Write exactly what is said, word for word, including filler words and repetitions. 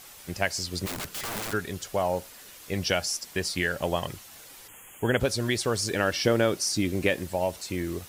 in Texas was two hundred twelve in just this year alone. We're going to put some resources in our show notes so you can get involved to